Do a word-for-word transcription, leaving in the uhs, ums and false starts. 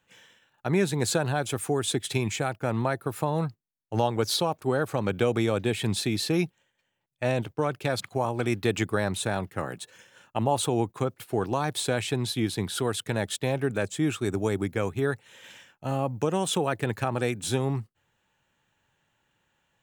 I'm using a Sennheiser four sixteen shotgun microphone, along with software from Adobe Audition C C, and broadcast-quality Digigram sound cards. I'm also equipped for live sessions using Source Connect Standard. That's usually the way we go here. Uh, but also I can accommodate Zoom